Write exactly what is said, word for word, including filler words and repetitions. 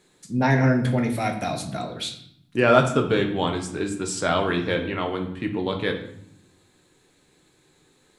nine hundred twenty-five thousand dollars. Yeah, that's the big one is, is the salary hit. You know, when people look at